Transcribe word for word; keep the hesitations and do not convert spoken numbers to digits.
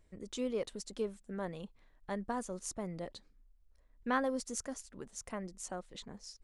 Juliet was to give the money, and Basil to spend it. Mallow was disgusted with this candid selfishness.